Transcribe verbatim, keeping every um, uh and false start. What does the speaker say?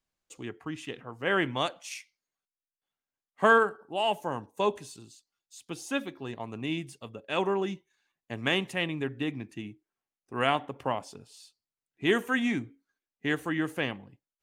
We appreciate her very much. Her law firm focuses specifically on the needs of the elderly and maintaining their dignity throughout the process. Here for you, here for your family.